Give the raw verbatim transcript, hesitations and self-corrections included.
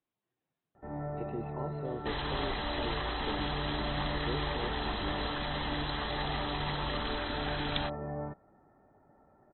It is also the third highest point on Bridgeport Island.